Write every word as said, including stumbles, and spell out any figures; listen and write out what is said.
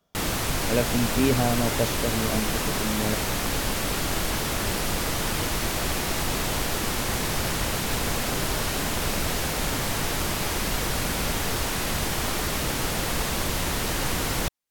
ولكم فيها ما تشتهي أنفسكم ولكم